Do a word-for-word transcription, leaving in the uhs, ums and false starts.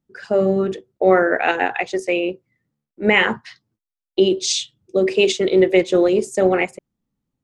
code, or uh, I should say map each location individually. So when I say